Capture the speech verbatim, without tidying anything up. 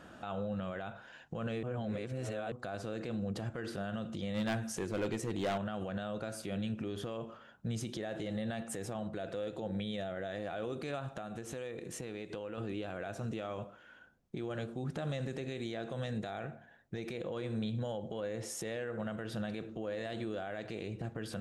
a uno, ¿verdad? Bueno, y por Home Base se va el caso de que muchas personas no tienen acceso a lo que sería una buena educación, incluso ni siquiera tienen acceso a un plato de comida, ¿verdad? Es algo que bastante se, se ve todos los días, ¿verdad, Santiago? Y bueno, justamente te quería comentar de que hoy mismo puedes ser una persona que puede ayudar a que estas personas